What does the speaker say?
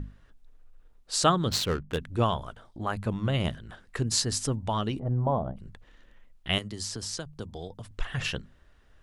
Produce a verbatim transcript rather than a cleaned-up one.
Some assert that God, like a man, consists of body and mind, and is susceptible of passion.